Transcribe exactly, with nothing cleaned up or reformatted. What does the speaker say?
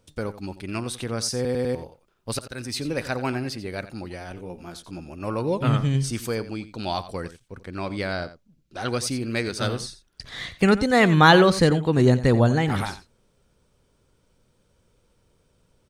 pero como que no los quiero hacer. O sea, la transición de dejar one-liners y llegar como ya a algo más como monólogo, uh-huh. sí fue muy como awkward, porque no había algo así en medio, ¿sabes? Que no tiene de malo ser un comediante de one-liners. Ajá.